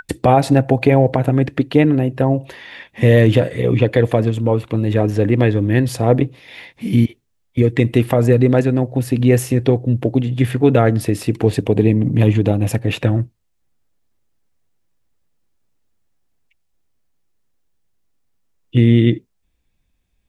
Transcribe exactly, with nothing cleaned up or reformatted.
espaço, né? Porque é um apartamento pequeno, né? Então, é, já, eu já quero fazer os móveis planejados ali, mais ou menos, sabe? E, e eu tentei fazer ali, mas eu não consegui, assim, eu tô com um pouco de dificuldade. Não sei se você poderia me ajudar nessa questão. E